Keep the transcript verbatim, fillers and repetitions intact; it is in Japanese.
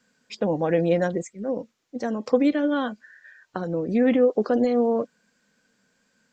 人も丸見えなんですけど、じゃあ、あの、扉が、あの、有料、お金を